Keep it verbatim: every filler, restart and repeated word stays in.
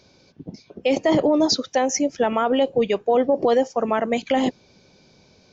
Esta es una sustancia inflamable cuyo polvo puede formar mezclas especiales.